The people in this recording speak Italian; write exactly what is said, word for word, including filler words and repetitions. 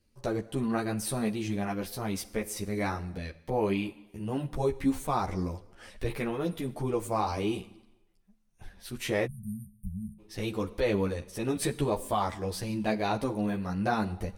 che tu in una canzone dici che a una persona gli spezzi le gambe, poi non puoi più farlo, perché nel momento in cui lo fai, succede, sei colpevole. Se non sei tu a farlo, sei indagato come mandante.